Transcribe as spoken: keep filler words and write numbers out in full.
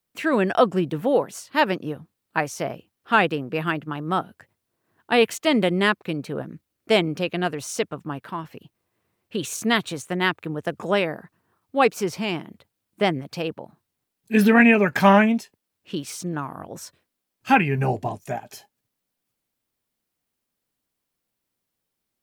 Through an ugly divorce, haven't you? I say, hiding behind my mug. I extend a napkin to him, then take another sip of my coffee. He snatches the napkin with a glare, wipes his hand, then the table. Is there any other kind? He snarls. How do you know about that?